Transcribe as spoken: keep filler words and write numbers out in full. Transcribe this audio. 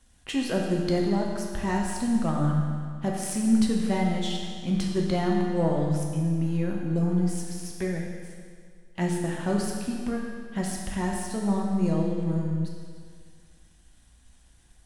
Pictures of the deadlocks past and gone have seemed to vanish into the damp walls in mere lowness spirits, as the housekeeper has passed along the old rooms.